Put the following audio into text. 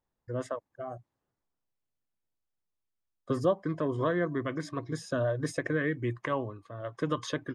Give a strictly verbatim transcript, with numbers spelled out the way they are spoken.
دراسة وبتاع. بالظبط، انت وصغير بيبقى جسمك لسه لسه كده ايه بيتكون، فبتقدر تشكل